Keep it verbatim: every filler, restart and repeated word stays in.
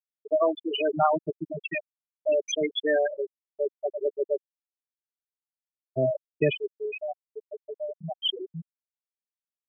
Wydawało się, że na ostatnim się przejdzie do pierwszej, że